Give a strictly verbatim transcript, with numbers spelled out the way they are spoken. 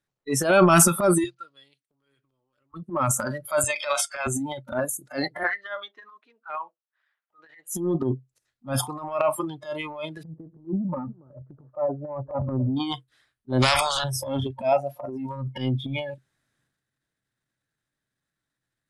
Isso era massa fazer também com meu irmão. Era muito massa. A gente fazia aquelas casinhas atrás. A gente, a gente já metia no quintal quando a gente se mudou. Mas quando eu morava no interior ainda, a gente tinha muito mato. A gente fazia uma cabaninha, levava os lençóis de casa, fazia uma tendinha.